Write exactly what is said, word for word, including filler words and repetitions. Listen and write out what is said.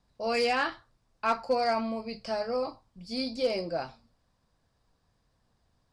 oya akora mu bitaro byigenga